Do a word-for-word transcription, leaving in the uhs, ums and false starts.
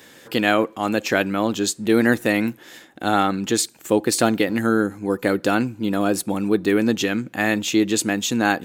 working out on the treadmill, just doing her thing, um, just focused on getting her workout done, you know, as one would do in the gym. And she had just mentioned that